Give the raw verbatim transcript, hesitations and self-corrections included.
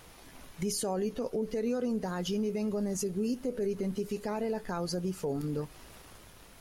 Di solito ulteriori indagini vengono eseguite per identificare la causa di fondo.